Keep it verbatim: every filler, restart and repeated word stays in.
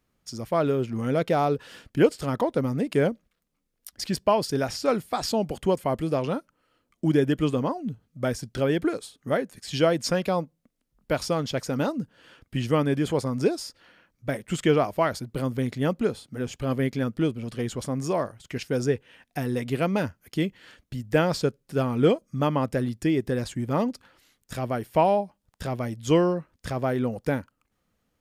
ces affaires-là, je loue un local. Puis là, tu te rends compte à un moment donné que ce qui se passe, c'est la seule façon pour toi de faire plus d'argent ou d'aider plus de monde, ben, c'est de travailler plus. Right? Fait que si j'aide cinquante personnes chaque semaine, puis je veux en aider soixante-dix, ben, tout ce que j'ai à faire, c'est de prendre vingt clients de plus. Mais là, si je prends vingt clients de plus, ben, je vais travailler soixante-dix heures, ce que je faisais allègrement. OK? Puis dans ce temps-là, ma mentalité était la suivante. Travaille fort, travaille dur, travaille longtemps.